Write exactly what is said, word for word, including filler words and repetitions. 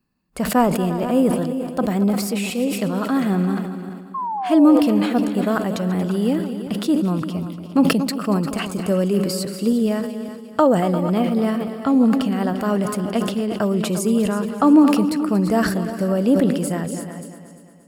تفاديا لأي ظل. طبعا نفس الشيء إضاءة عامة. هل ممكن نحط إضاءة جمالية؟ أكيد ممكن. ممكن تكون تحت الدواليب السفلية أو على النعلة، أو ممكن على طاولة الأكل أو الجزيرة، أو ممكن تكون داخل دواليب القزاز.